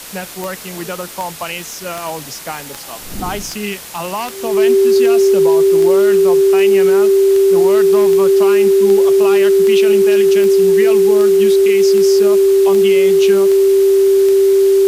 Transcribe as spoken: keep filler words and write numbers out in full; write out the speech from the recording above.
networking with other companies, uh, all this kind of stuff. I see a lot of enthusiasm about the world of TinyML, the world of uh, trying to apply artificial intelligence in real-world use cases uh, on the edge. Uh,